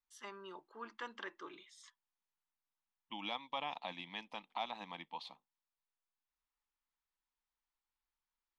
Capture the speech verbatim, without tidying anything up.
Semioculto entre tules. Tu lámpara alimentan alas de mariposa.